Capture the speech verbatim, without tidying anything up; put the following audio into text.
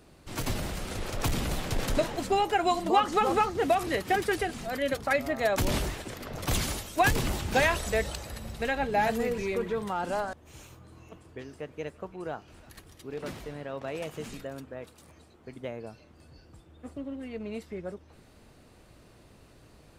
तो उसको वो कर, वो बॉक्स बॉक्स बॉक्स से बॉक्स से चल चल चल। अरे साइड से गया वो, वन गया डेड। मेरा का लैग है इसको जो मारा। बिल्ड करके रखो पूरा, पूरे बक्से में रहो भाई, ऐसे सीधा मत बैठ, पिट जाएगा। रुक रुक ये मिनी स्पीकर रुक।